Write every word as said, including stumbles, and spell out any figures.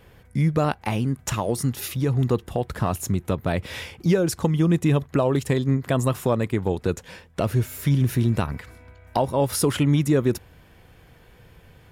Über eintausendvierhundert Podcasts mit dabei. Ihr als Community habt Blaulichthelden ganz nach vorne gewotet. Dafür vielen, vielen Dank. Auch auf Social Media wird